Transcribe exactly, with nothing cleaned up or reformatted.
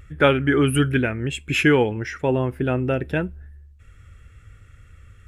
tekrar bir özür dilenmiş, bir şey olmuş falan filan derken